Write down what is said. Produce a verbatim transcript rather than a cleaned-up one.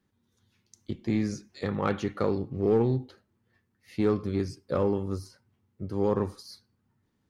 It is a magical world filled with elves, dwarves,